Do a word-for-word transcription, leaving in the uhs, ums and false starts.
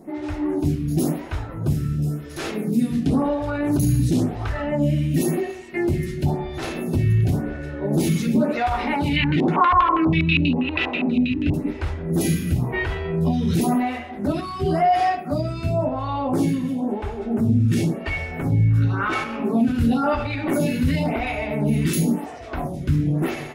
If you're going to play, would you put your hand on me? Oh, honey, don't let go. I'm gonna love you in there.